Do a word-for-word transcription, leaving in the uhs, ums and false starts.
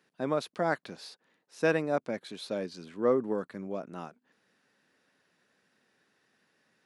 I must practice, setting up exercises, road work, and whatnot.